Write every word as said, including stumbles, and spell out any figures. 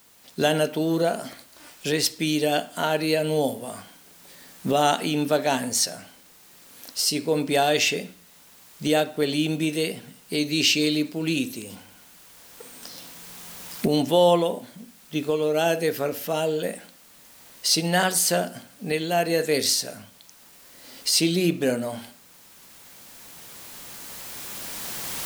La natura respira aria nuova, va in vacanza, si compiace di acque limpide e di cieli puliti. Un volo di colorate farfalle si innalza nell'aria tersa, si librano